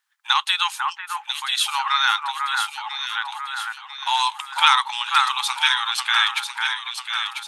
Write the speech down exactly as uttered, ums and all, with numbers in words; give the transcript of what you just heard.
Naughty Dog fue hizo una obra de arte, una obra de arte. Oh, claro, como los anteriores que he hecho, anteriores que he hecho.